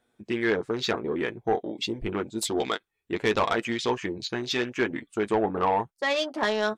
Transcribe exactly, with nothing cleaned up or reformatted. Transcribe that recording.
订阅、分享、留言或五星评论支持我们，也可以到 I G 搜寻生鲜眷侣追踪我们哦。最近团员